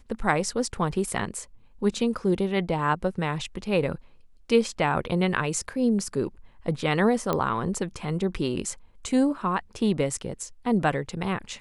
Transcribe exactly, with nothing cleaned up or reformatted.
The price was twenty cents, which included a dab of mashed potato dished out in an ice cream scoop, a generous allowance of tender peas, two hot tea biscuits, and butter to match.